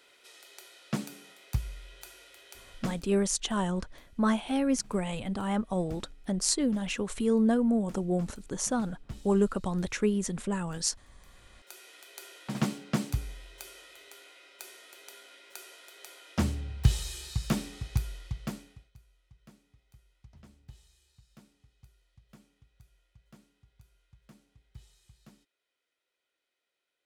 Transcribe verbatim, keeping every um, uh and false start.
My dearest child, my hair is grey and I am old, and soon I shall feel no more the warmth of the sun, or look upon the trees and flowers.